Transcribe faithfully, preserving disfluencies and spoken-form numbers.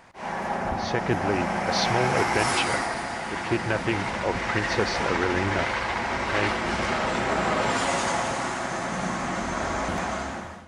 Secondly, a small adventure, the kidnapping of Princess Arelina. And